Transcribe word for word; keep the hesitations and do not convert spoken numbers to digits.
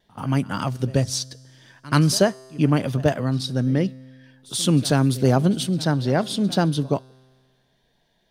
I might not have the best answer. You might have a better answer than me. Sometimes they haven't, sometimes they have, sometimes they've got